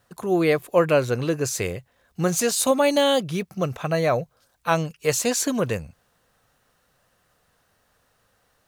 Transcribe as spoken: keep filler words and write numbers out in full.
Microwave अर्डारजों लोगोसे मोनसे समायना गिफ्ट मोनफानायाव आं एसे सोमोदों।